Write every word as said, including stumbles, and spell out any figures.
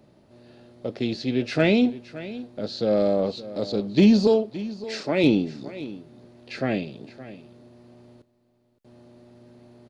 Okay, you see the train? That's a, that's a diesel train. Train.